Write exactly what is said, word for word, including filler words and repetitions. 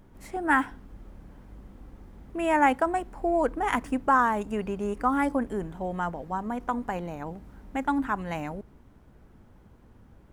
ใช่ไหมมีอะไรก็ไม่พูดไม่อธิบายอยู่ดีๆก็ให้คนอื่นโทรมาบอกว่าไม่ต้องไปแล้วไม่ต้องทำแล้ว